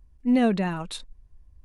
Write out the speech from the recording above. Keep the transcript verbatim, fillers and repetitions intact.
No doubt.